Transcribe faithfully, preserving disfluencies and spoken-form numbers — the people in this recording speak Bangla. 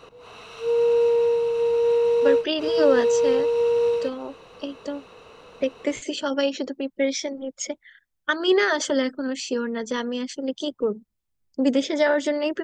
আবার প্রিলিও আছে। তো এই তো দেখতেছি সবাই শুধু প্রিপারেশন নিচ্ছে। আমি না আসলে এখনো শিওর না যে আমি আসলে কি করব। বিদেশে যাওয়ার জন্যই